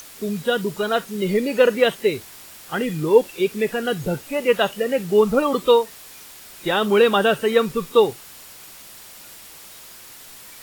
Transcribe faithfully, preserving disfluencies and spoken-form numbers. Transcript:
तुमच्या दुकानात नेहमी गर्दी असते आणि लोक एकमेकांना धक्के देत असल्याने गोंधळ उडतो, त्यामुळे माझा संयम चुकतो.